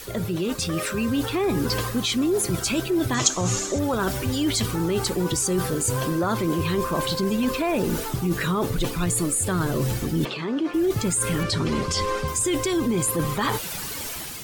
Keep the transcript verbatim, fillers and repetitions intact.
A V A T-free weekend, which means we've taken the V A T off all our beautiful made-to-order sofas, lovingly handcrafted in the U K. You can't put a price on style, but we can give you a discount on it. So don't miss the V A T